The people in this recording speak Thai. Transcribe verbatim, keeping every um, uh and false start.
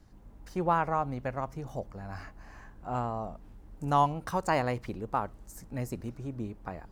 พี่ว่ารอบนี้เป็นรอบที่หกแล้วนะน้องเข้าใจอะไรผิดหรือเปล่าในสิ่งที่พี่บีบไปอ่ะ